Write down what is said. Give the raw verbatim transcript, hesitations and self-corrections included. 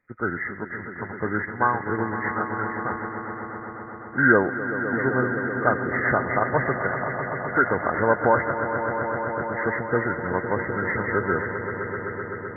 Então é isso, eu estou a fazer este mal, eu vou me ensinar a ensinar. E eu, o jornalista, está, aposta certo. O que então faz? Ela aposta, como se fosse um casinho, ela aposta nesse casinho.